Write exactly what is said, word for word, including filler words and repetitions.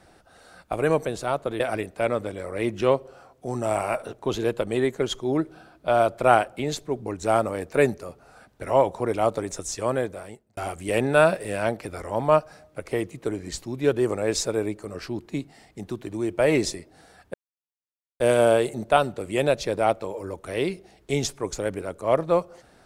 Avremmo pensato di all'interno dell'Euregio una cosiddetta medical school eh, tra Innsbruck, Bolzano e Trento, però occorre l'autorizzazione da, da Vienna e anche da Roma perché i titoli di studio devono essere riconosciuti in tutti e due i paesi. Eh, intanto Vienna ci ha dato l'ok, Innsbruck sarebbe d'accordo.